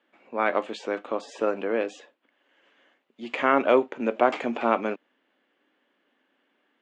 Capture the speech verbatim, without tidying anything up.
like obviously of course the cylinder is, you can't open the bag compartment.